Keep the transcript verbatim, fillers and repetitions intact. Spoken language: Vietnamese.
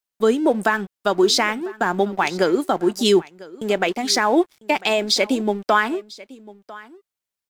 Với môn văn vào buổi sáng và môn ngoại ngữ vào buổi chiều. Ngày bảy tháng sáu, các em sẽ thi môn toán.